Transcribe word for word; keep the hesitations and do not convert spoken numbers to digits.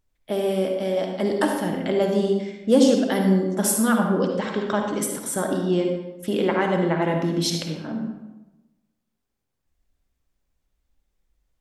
الأثر الذي يجب أن تصنعه التحقيقات الاستقصائية في العالم العربي بشكل عام.